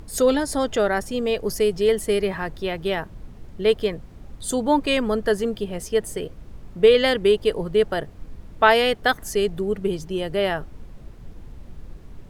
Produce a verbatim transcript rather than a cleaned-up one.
सोलह सौ चौरासी में उसे जेल से रिहा किया गया, लेकिन सूबों के मुंतज़िम की हैसियत से बेलर बे के ओहदे पर पाया तख्त से दूर भेज दिया गया।